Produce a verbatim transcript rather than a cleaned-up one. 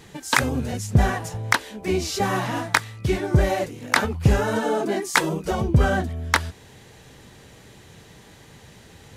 So let's not be shy, get ready, I'm coming, so don't run.